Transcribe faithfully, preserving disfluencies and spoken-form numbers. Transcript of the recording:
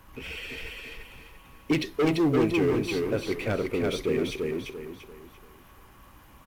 It overwinters at the caterpillar stage.